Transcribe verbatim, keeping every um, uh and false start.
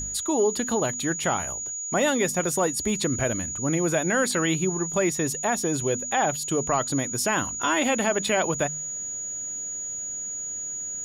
School to collect your child. My youngest had a slight speech impediment. When he was at nursery, he would replace his S's with F's to approximate the sound. I had to have a chat with the